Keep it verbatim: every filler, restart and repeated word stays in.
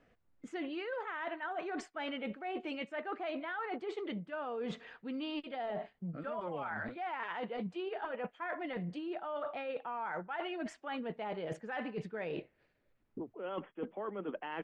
So you had, and I'll let you explain it, a great thing. It's like, okay, now in addition to Doge, we need a D O R. Yeah, a, a D O, Department of D O A R. Why don't you explain what that is? Because I think it's great. Well, it's Department of Ag